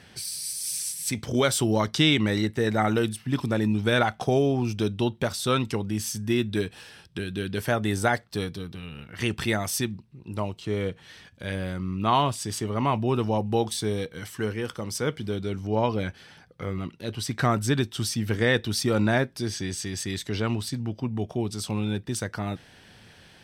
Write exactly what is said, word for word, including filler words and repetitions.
ses prouesses au hockey, mais il était dans l'œil du public ou dans les nouvelles à cause de d'autres personnes qui ont décidé de, de, de, de faire des actes de, de répréhensibles. Donc, euh, euh, non, c'est, c'est vraiment beau de voir Bogues euh, fleurir comme ça, puis de, de le voir euh, euh, être aussi candide, être aussi vrai, être aussi honnête. C'est, c'est, c'est ce que j'aime aussi de beaucoup de Boko. Son honnêteté, sa, can...